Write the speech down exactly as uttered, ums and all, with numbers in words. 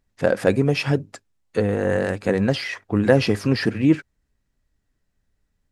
ف- فجه مشهد آه، كان الناس كلها شايفينه شرير.